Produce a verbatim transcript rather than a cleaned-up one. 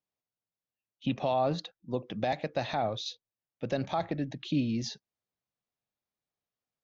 He paused, looked back at the house, but then pocketed the keys.